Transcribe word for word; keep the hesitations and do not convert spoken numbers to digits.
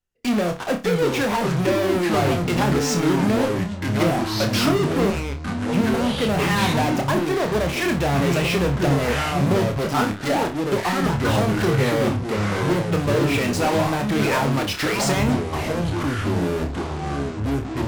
you know, a signature has no, like, it has a smoothness. Yeah, a true thing, you're not gonna have that. So I feel like what I should have done is I should have done it multiple times. Yeah, so I'm comfortable with the motion, so that way I'm not doing as much tracing.